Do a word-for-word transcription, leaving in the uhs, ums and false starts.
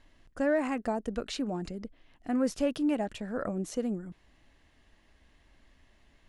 Clara had got the book she wanted, and was taking it up to her own sitting room.